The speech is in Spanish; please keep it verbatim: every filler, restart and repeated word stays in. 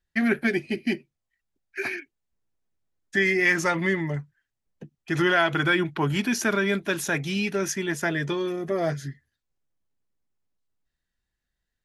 ¿Qué preferís? Sí, esas mismas. Que tú la apretáis un poquito y se revienta el saquito, así le sale todo, todo así.